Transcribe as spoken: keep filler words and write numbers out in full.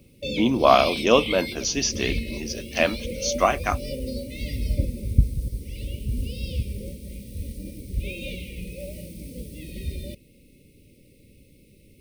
Meanwhile, the old man persisted in his attempt to strike up.